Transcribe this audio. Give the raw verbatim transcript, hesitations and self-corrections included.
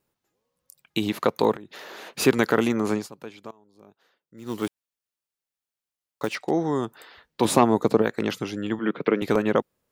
и в которой Северная Каролина занесла тачдаун за минуту очковую, ту самую, которую я, конечно же, не люблю, которая никогда не работает.